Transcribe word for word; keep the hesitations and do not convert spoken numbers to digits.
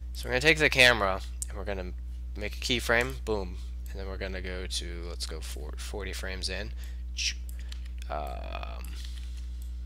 So we're going to take the camera and we're going to make a keyframe, boom, and then we're going to go to, let's go for forty frames in. Um,